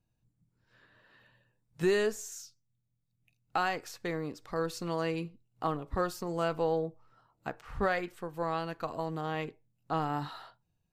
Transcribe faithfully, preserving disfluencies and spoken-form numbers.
This I experienced personally, on a personal level. I prayed for Veronica all night. Uh,